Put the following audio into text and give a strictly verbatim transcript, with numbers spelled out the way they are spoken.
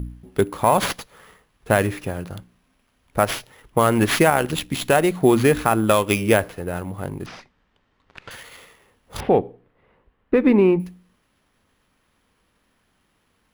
به کاست تعریف کردم. پس مهندسی ارزش بیشتر یک حوزه خلاقیته در مهندسی. خب ببینید